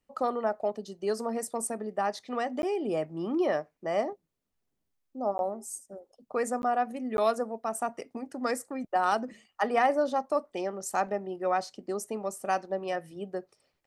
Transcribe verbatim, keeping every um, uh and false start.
colocando na conta de Deus uma responsabilidade que não é dele, é minha, né? Nossa, que coisa maravilhosa. Eu vou passar a ter muito mais cuidado. Aliás, eu já tô tendo, sabe, amiga? Eu acho que Deus tem mostrado na minha vida.